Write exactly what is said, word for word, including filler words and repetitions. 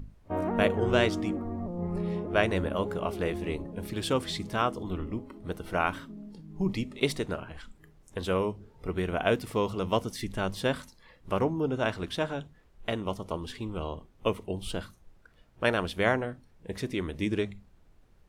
Bij Onwijs Diep. Wij nemen elke aflevering een filosofisch citaat onder de loep met de vraag: hoe diep is dit nou eigenlijk? En zo proberen we uit te vogelen wat het citaat zegt, waarom we het eigenlijk zeggen en wat dat dan misschien wel over ons zegt. Mijn naam is Werner en ik zit hier met Diederik.